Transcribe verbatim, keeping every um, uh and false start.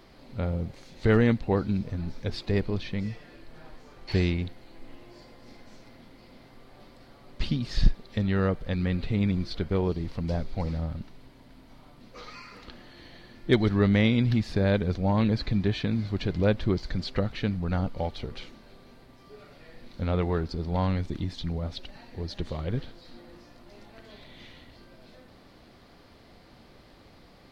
uh, very important in establishing the peace in Europe and maintaining stability from that point on. It would remain, he said, as long as conditions which had led to its construction were not altered. In other words, as long as the East and West was divided.